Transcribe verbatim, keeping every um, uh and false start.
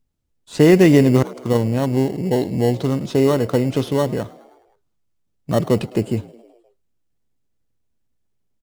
Şeye de yeni bir hayat kuralım ya. Bu Wal- Walter'ın şeyi var ya, kayınçosu var ya. Narkotikteki.